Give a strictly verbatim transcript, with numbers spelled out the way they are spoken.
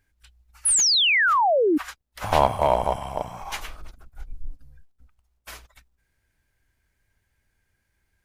はあ。